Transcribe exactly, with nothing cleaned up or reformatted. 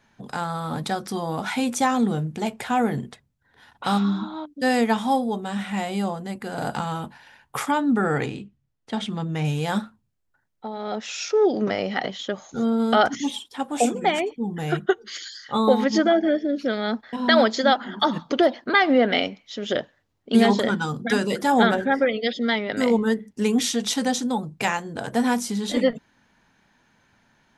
呃，叫做黑加仑 （blackcurrant）。嗯，啊，对，然后我们还有那个啊、cranberry 叫什么梅呀、呃，树莓还是红嗯，呃它不是它不属于红莓？树莓。我不知道嗯它是什么，但啊，我知道哦，不对，蔓越莓是不是？应该是 有可能，对对，但我 c 嗯们 cranberry 应该是蔓越莓。对我们零食吃的是那种干的，但它其实是对对